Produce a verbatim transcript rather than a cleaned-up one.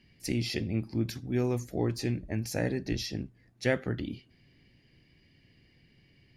Station includes Wheel of Fortune and Side Edition Jeopardy!